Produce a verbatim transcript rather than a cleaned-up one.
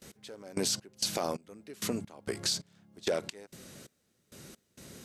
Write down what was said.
which are manuscripts found on different topics, which are kept